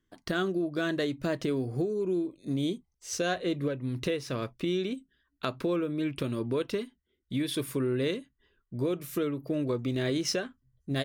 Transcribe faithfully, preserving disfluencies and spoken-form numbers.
tangu Uganda ipate uhuru ni Sir Edward Mutesa wa pili, Apollo Milton Obote, Yusuf Lule, Godfrey Lukungwa Binaisa na